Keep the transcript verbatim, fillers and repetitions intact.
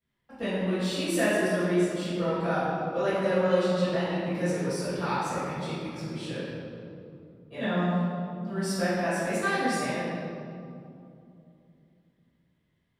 Which she says is the reason she broke up or, like, the relationship ended because it was so toxic, and she thinks we should, you know, respect that space, and I understand.